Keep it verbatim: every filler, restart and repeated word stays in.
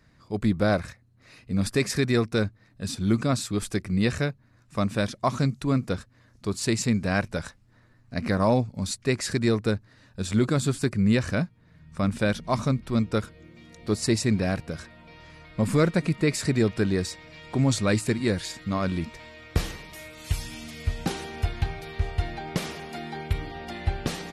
op die berg. En ons teksgedeelte is Lukas hoofstuk nege van vers agt-en-twintig tot ses-en-dertig. Ek herhaal, ons teksgedeelte is Lukas hoofstuk nege van vers agt-en-twintig tot ses-en-dertig. Maar voordat ek die teksgedeelte lees, kom ons luister eers na 'n lied.